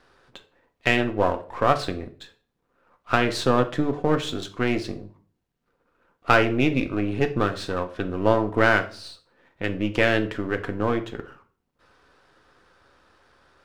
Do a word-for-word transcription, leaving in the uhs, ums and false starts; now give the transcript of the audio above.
and while crossing it, I saw two horses grazing. I immediately hid myself in the long grass and began to reconnoiter.